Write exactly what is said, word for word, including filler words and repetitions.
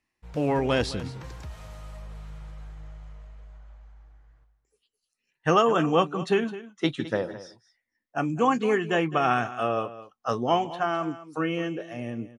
or lesson. Hello and welcome to Teacher Tales. I'm joined here today by uh, a longtime friend and